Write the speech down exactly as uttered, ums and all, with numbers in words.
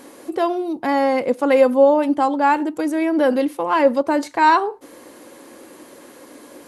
Então, é, eu falei: "Eu vou em tal lugar e depois eu ia andando". Ele falou: "Ah, eu vou estar de carro".